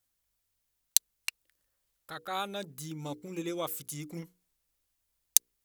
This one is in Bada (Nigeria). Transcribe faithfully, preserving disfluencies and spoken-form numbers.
Kaka na di makung lele wafiti ikung.